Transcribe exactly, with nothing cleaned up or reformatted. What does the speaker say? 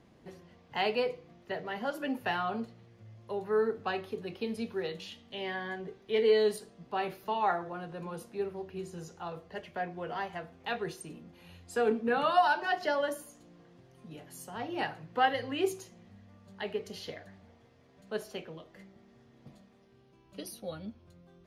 agate that my husband found over by the Kinsey Bridge, and it is by far one of the most beautiful pieces of petrified wood I have ever seen. So no, I'm not jealous. Yes, I am, but at least I get to share. Let's take a look. This one